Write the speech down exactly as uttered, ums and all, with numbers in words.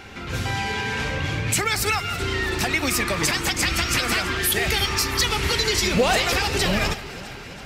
출발했습니다. 달리고 있을 겁니다. 장상 장상 장상. 손가락 진짜 바쁘거든요 지금. 뭐?